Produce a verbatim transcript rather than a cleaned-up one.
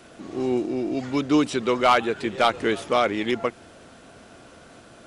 u, u, u buduće događati takve stvari ili ipak